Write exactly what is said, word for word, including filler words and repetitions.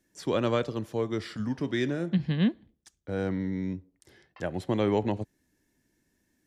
zu einer weiteren Folge Schluto Bene. Mhm. Ähm, ja, muss man da überhaupt noch was